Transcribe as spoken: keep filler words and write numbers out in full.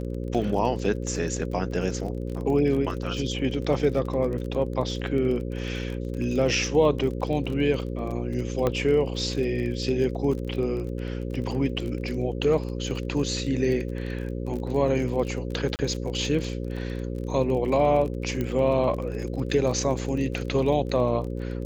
Pour moi, en fait, c'est c'est pas intéressant. Enfin, Oui, c'est oui, pas je intéressant. suis tout à fait d'accord avec toi parce que la joie de conduire euh, une voiture, c'est c'est l'écoute euh, du bruit de- du moteur, surtout s'il est donc voilà une voiture très très sportive. Alors là, tu vas écouter la symphonie tout au long, t'as